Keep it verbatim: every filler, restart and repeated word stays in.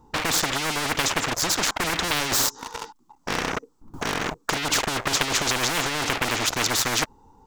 eu consegui levantar as conferências. Isso ficou muito mais é, crítico, principalmente nos anos noventa, quando a gente tem as versões de